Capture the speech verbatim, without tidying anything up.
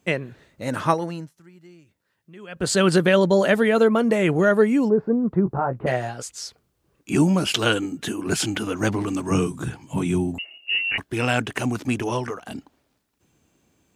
In. And Halloween three D. New episodes available every other Monday, wherever you listen to podcasts. You must learn to listen to the Rebel and the Rogue, or you'll not be allowed to come with me to Alderaan.